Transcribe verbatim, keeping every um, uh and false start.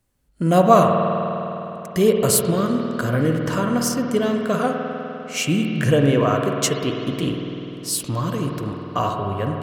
न वा, ते अस्मान् करनिर्धारणस्य दिनाङ्कः शीघ्रमेव आगच्छति इति स्मारयितुम् आहूयन्ते।